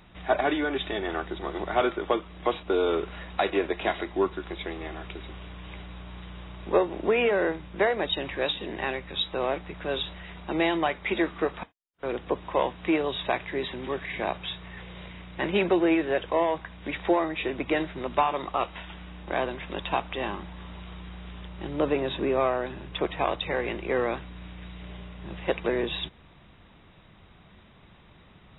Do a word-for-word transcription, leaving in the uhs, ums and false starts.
How, how do you understand anarchism? How does it, what, what's the idea of the Catholic worker concerning anarchism? Well, we are very much interested in anarchist thought because a man like Peter Kropotkin wrote a book called Fields, Factories, and Workshops. And he believed that all reform should begin from the bottom up rather than from the top down. And living as we are in a totalitarian era of Hitler's